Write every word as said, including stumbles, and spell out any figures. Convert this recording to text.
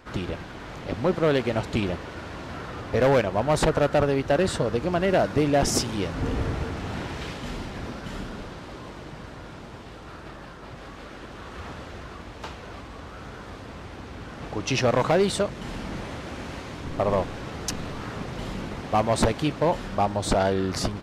tiren. Es muy probable que nos tiren. Pero bueno, vamos a tratar de evitar eso. ¿De qué manera? De la siguiente. Cuchillo arrojadizo. Perdón. Vamos a equipo. Vamos al cinturón.